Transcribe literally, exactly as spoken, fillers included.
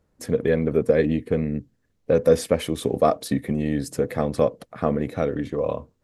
And at the end of the day, you can there, there's special sort of apps you can use to count up how many calories you are